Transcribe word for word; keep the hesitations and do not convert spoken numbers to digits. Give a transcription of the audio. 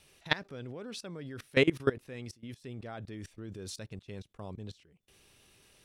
happened, what are some of your favorite things that you've seen God do through the Second Chance Prom ministry?